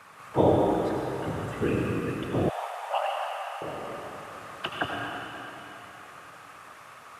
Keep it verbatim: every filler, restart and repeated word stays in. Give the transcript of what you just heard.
Three, two,